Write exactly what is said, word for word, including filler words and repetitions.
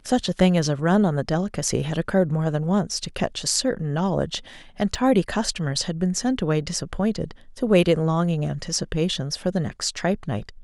Such a thing as a run on the delicacy had occurred more than once to catch a certain knowledge, and tardy customers had been sent away disappointed to wait in longing anticipations for the next tripe night.